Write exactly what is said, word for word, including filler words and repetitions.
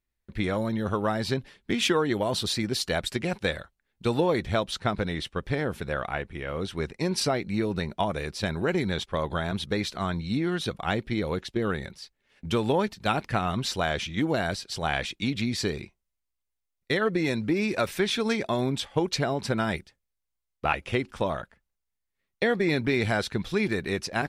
I P O on your horizon? Be sure you also see the steps to get there. Deloitte helps companies prepare for their I P Os with insight-yielding audits and readiness programs based on years of I P O experience. Deloitte.com slash US slash EGC. Airbnb officially owns Hotel Tonight by Kate Clark. Airbnb has completed its acquisition